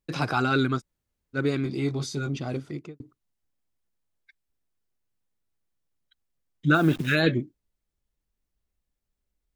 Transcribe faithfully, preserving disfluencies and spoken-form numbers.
اضحك على الاقل مثلا، ده بيعمل ايه، بص ده مش عارف ايه كده. لا مش عادي.